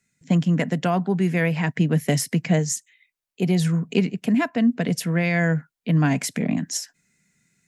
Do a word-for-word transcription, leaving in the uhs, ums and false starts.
thinking that the dog will be very happy with this because it is, it, it can happen, but it's rare in my experience.